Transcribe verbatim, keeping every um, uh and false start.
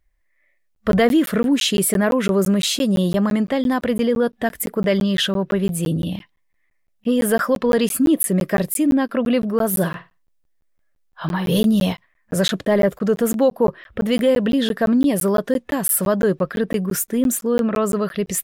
Подавив рвущееся наружу возмущение, я моментально определила тактику дальнейшего поведения и захлопала ресницами, картинно округлив глаза. «Омовение!» — зашептали откуда-то сбоку, подвигая ближе ко мне золотой таз с водой, покрытый густым слоем розовых лепестков.